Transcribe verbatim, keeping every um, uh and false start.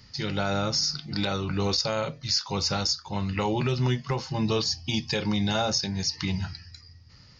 pecioladas, glandulosa-viscosas, con lóbulos muy profundos y terminadas en espina.